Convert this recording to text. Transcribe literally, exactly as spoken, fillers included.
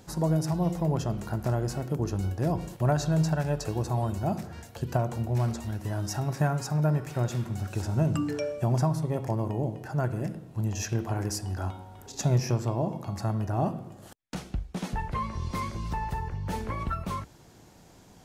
스벅앤 삼월 프로모션 간단하게 살펴보셨는데요. 원하시는 차량의 재고 상황이나 기타 궁금한 점에 대한 상세한 상담이 필요하신 분들께서는 영상 속의 번호로 편하게 문의 주시길 바라겠습니다. 시청해 주셔서 감사합니다.